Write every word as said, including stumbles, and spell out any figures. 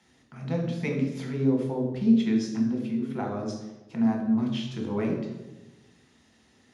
I don't think three or four peaches and a few flowers can add much to the weight.